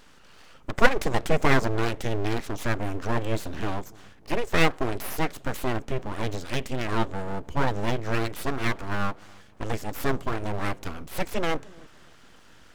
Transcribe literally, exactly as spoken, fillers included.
According to the two thousand nineteen National Center on Drug Use and Health, eighty-five point six percent of people ages eighteen and over reported they drank some alcohol at least at some point in their lifetime. sixty-nine